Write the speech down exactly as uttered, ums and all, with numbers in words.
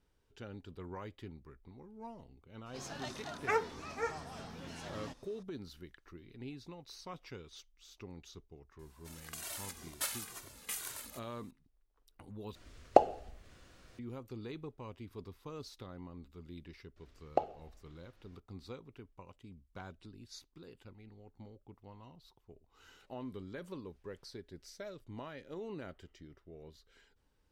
turned to the right in Britain were wrong, and I predicted uh, Corbyn's victory, and he's not such a staunch supporter of Remain, hardly a secret, um, was you have the Labour Party for the first time under the leadership of the of the left, and the Conservative Party badly split. I mean, what more could one ask for? On the level of Brexit itself, my own attitude was